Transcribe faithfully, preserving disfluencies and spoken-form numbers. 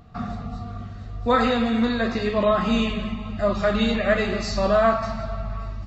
وهي من ملة إبراهيم الخليل عليه الصلاة